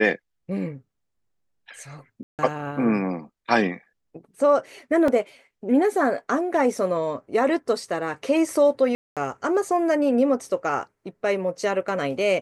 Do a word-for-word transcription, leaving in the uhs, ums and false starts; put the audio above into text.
て。うん。そっか。うん、はい。そう、なので、皆さん案外その、やるとしたら、軽装というか、あんまそんなに荷物とかいっぱい持ち歩かないで、